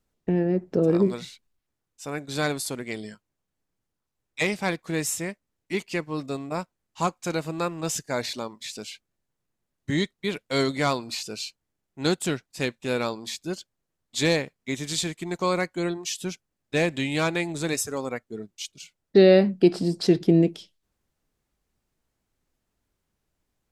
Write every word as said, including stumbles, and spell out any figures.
Evet, doğru bir. Tamamdır. Sana güzel bir soru geliyor. Eyfel Kulesi ilk yapıldığında halk tarafından nasıl karşılanmıştır? Büyük bir övgü almıştır. Nötr tepkiler almıştır. C. Geçici çirkinlik olarak görülmüştür. D. Dünyanın en güzel eseri olarak görülmüştür. C, geçici çirkinlik.